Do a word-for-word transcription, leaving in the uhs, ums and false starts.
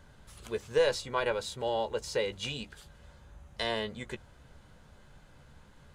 with this, you might have a small, let's say a Jeep, and you could